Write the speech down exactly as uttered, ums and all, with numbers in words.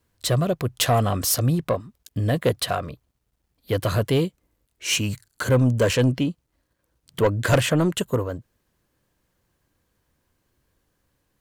चमरपुच्छानां समीपं न गच्छामि यतः ते शीघ्रं दशन्ति, त्वग्घर्षणं च कुर्वन्ति।